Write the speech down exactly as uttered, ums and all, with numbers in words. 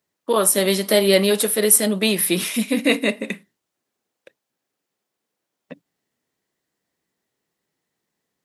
Pô, você é vegetariana e eu te oferecendo bife?